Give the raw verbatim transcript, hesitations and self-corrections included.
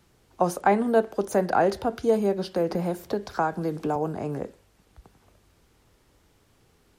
Aus hundert Prozent Altpapier hergestellte Hefte tragen den blauen Engel.